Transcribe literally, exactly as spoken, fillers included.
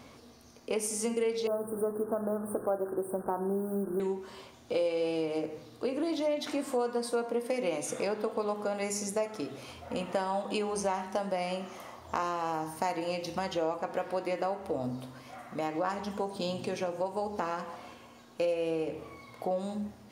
Esses ingredientes aqui também você pode acrescentar milho, é, o ingrediente que for da sua preferência. Eu estou colocando esses daqui. Então, e usar também a farinha de mandioca para poder dar o ponto. Me aguarde um pouquinho que eu já vou voltar é, com